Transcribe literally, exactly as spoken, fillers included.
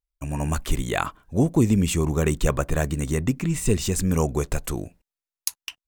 Mũno makĩria, gũkũ ithimi cia ũrugarĩ ikĩambatĩra nginyagia degree Celsius mĩrongo ĩtatũ.